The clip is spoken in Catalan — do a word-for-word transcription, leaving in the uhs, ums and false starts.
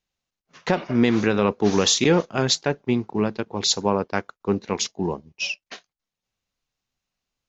Cap membre de la població ha estat vinculat a qualsevol atac contra els colons.